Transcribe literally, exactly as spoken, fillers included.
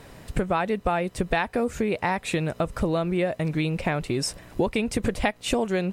provided by Tobacco Free Action of Columbia and Greene counties, working to protect children